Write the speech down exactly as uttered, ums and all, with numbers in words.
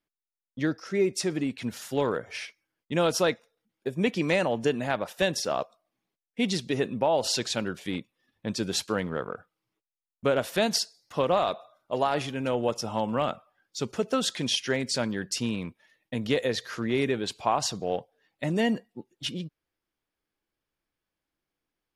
your creativity can flourish. You know, it's like if Mickey Mantle didn't have a fence up, he'd just be hitting balls six hundred feet into the Spring River. But a fence put up allows you to know what's a home run. So put those constraints on your team and get as creative as possible. And then you